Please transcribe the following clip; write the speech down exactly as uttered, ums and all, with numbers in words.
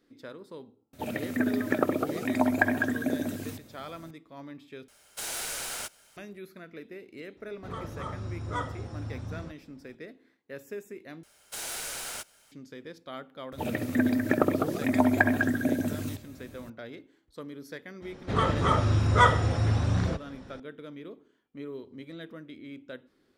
ఇచ్చారు. సో ఏప్రిల్లో చెప్పేసి చాలామంది కామెంట్స్ చేస్తారు. మనం చూసుకున్నట్లయితే ఏప్రిల్ మనకి సెకండ్ వీక్ నుంచి మనకి ఎగ్జామినేషన్స్ అయితే ఎస్ఎస్సి ఎం అయితే స్టార్ట్ కావడం జరుగుతుంది. సో సెకండ్ వీక్ ఎగ్జామినేషన్స్ అయితే ఉంటాయి. సో మీరు సెకండ్ వీక్ దానికి తగ్గట్టుగా మీరు మీరు మిగిలినటువంటి ఈ థర్టీ